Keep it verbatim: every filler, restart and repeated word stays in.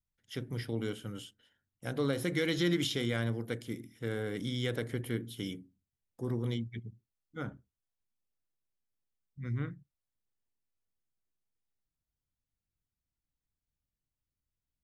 çıkmış oluyorsunuz. Yani dolayısıyla göreceli bir şey yani buradaki e, iyi ya da kötü şeyi. Grubun iyi kötü. Değil mi? Hı hı.